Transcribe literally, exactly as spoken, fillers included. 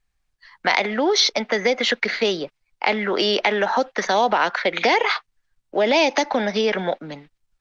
ما قالوش انت ازاي تشك فيا، قال له ايه؟ قال له حط صوابعك في الجرح ولا تكن غير مؤمن.